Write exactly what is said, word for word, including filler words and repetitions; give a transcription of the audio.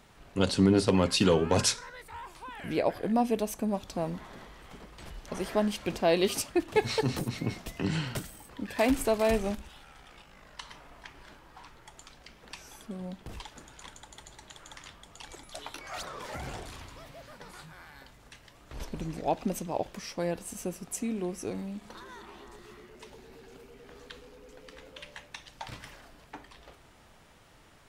Na, zumindest haben wir Ziel erobert. Wie auch immer wir das gemacht haben. Also ich war nicht beteiligt. In keinster Weise. So. Das mit dem Warpen ist aber auch bescheuert. Das ist ja so ziellos irgendwie.